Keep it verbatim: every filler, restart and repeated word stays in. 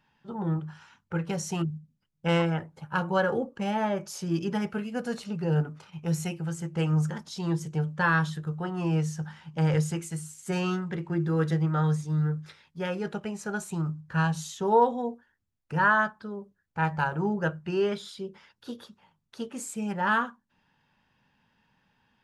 todo mundo. Porque assim, é, agora o pet, e daí por que que eu tô te ligando? Eu sei que você tem uns gatinhos, você tem o Tacho, que eu conheço, é, eu sei que você sempre cuidou de animalzinho. E aí eu tô pensando assim, cachorro, gato, tartaruga, peixe, que que, que que será?